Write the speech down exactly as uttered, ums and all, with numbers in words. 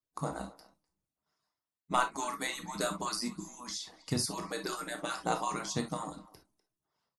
کند. من گربه‌ای بودم با زین گوش که سرمه‌دان پهلوها را شکاند.